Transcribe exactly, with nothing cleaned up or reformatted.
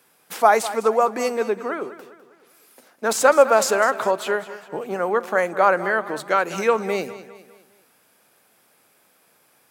sacrifice for the well-being of the group. Now, some of us in our culture, you know, we're praying, God of miracles, God, heal me.